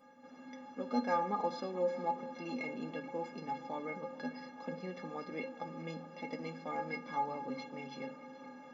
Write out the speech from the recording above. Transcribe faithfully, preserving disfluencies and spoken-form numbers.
Local governments also rose more quickly, and in the growth in the foreign workers continued to moderate amid tightening foreign manpower measures.